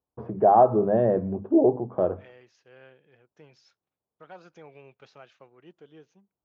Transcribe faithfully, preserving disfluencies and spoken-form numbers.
Esse gado, né? É muito louco, cara. É, isso é, é tenso. Por acaso você tem algum personagem favorito ali, assim?